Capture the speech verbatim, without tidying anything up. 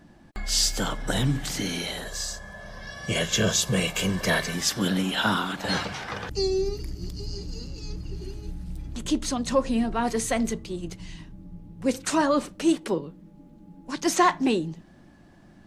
Stop them tears. You're just making Daddy's willy harder. He keeps on talking about a centipede with twelve people. What does that mean?